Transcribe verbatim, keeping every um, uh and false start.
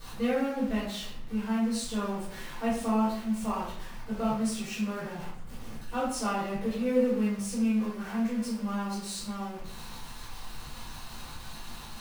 There on the bench behind the stove, I thought and thought about Mister Shimerda. Outside, I could hear the wind singing over hundreds of miles of snow.